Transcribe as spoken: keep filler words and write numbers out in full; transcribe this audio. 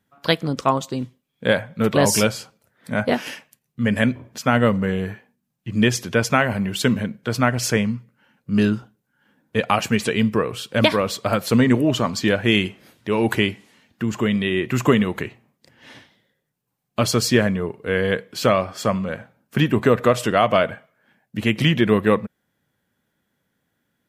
drikke noget dragsten. Ja, noget dragglas. Ja. ja. Men han snakker med, i den næste, der snakker han jo simpelthen, der snakker Sam med øh, Archmester Ambrose, Ambrose ja. og som egentlig roser ham siger, hey, det var okay, du er sgu egentlig, du er sgu egentlig okay. Og så siger han jo, øh, så som, øh, fordi du har gjort et godt stykke arbejde, vi kan ikke lide det, du har gjort,